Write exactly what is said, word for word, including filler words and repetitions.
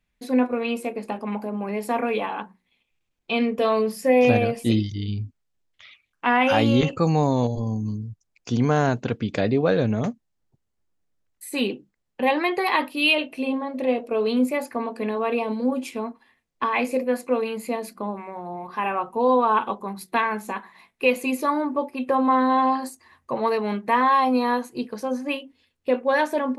es una provincia que está como que muy desarrollada. Claro, Entonces, sí, y ahí es hay, como clima tropical igual, ¿o no? sí, realmente aquí el clima entre provincias como que no varía mucho. Hay ciertas provincias como Jarabacoa o Constanza que sí son un poquito más como de montañas y cosas así, que puede hacer un